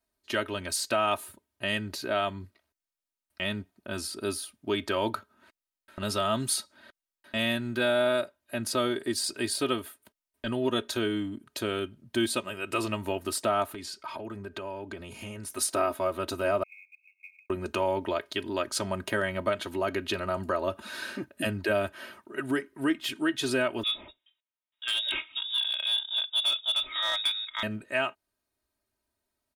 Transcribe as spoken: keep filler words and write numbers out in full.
juggling a staff and um, and his, his wee dog in his arms. And uh, and so he's, he's sort of, in order to to do something that doesn't involve the staff, he's holding the dog and he hands the staff over to the other, holding the dog like like someone carrying a bunch of luggage and an umbrella, and uh, re- reach reaches out with, and out